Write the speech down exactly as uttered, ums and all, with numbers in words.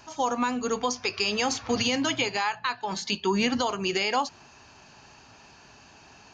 Forman grupos pequeños, pudiendo llegar a constituir dormideros